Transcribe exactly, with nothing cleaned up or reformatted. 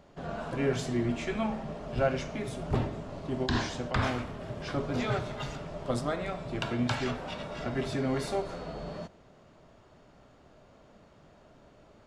Режешь себе ветчину, жаришь пиццу, типа учишься помочь что-то делать, позвонил, тебе принесли апельсиновый сок.